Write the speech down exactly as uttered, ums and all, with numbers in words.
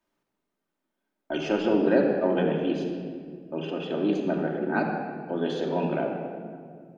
Això és el dret al benefici, el socialisme refinat o de segon grau.